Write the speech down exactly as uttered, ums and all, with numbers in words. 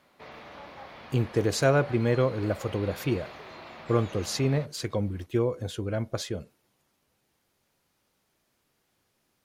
Interesada primero en la fotografía, pronto el cine se convirtió en su gran pasión.